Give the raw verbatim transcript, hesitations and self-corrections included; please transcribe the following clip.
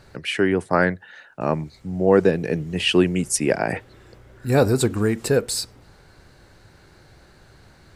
I'm sure you'll find um, more than initially meets the eye. Yeah, those are great tips.